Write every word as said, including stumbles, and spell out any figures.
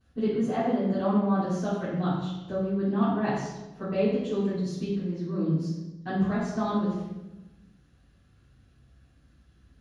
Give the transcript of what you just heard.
But it was evident that Onawandah suffered much, though he would not rest, forbade the children to speak of his wounds, and pressed on with